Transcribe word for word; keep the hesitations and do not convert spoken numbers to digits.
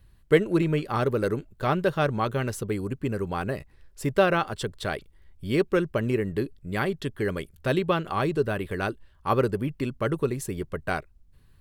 பெண் உரிமை ஆர்வலரும், காந்தஹார் மாகாண சபை உறுப்பினருமான சிதாரா அச்சக்சாய், ஏப்ரல் பன்னிரண்டு, ஞாயிற்றுக்கிழமை தலிபான் ஆயுததாரிகளால் அவரது வீட்டில் படுகொலை செய்யப்பட்டார்.